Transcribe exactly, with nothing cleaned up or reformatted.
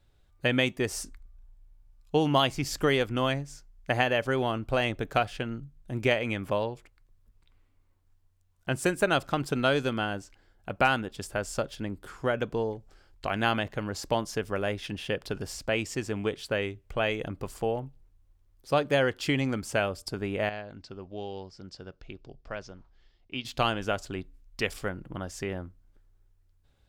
They made this almighty scree of noise. They had everyone playing percussion and getting involved. And since then I've come to know them as a band that just has such an incredible, dynamic and responsive relationship to the spaces in which they play and perform. It's like they're attuning themselves to the air and to the walls and to the people present. Each time is utterly different when I see them.